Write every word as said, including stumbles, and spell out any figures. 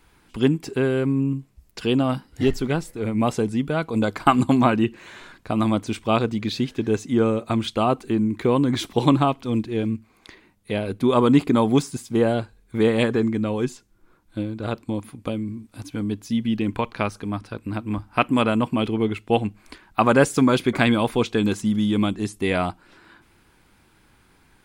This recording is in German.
Sprint-Trainer ähm, hier zu Gast, äh, Marcel Sieberg. Und da kam nochmal die, kam noch mal zur Sprache die Geschichte, dass ihr am Start in Körne gesprochen habt und ähm, er, du aber nicht genau wusstest, wer, wer er denn genau ist. Äh, da hatten wir beim, als wir mit Sibi den Podcast gemacht hatten, hatten wir, hatten wir da nochmal drüber gesprochen. Aber das zum Beispiel kann ich mir auch vorstellen, dass Sibi jemand ist, der